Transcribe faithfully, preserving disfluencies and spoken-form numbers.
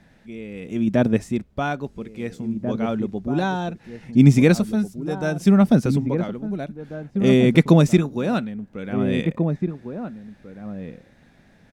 que evitar decir pacos porque es un vocablo popular y ni siquiera es ofens- de decir una ofensa, es un vocablo popular, eh, que es como decir weón en un programa de... que es como decir weón en un programa de...